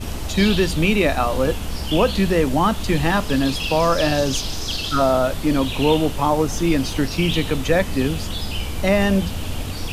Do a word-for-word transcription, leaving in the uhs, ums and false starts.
to this media outlet, what do they want to happen as far as, uh, you know, global policy and strategic objectives? And